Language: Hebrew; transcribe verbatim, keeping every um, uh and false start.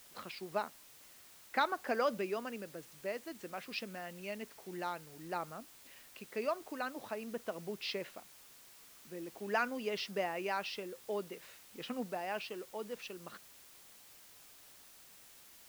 חשובה. כמה קלות ביום אני מבזבזת זה משהו שמעניין את כולנו. למה? כי כיום כולנו חיים בתרבות שפע, ולכולנו יש בעיה של עודף. יש לנו בעיה של עודף של מח...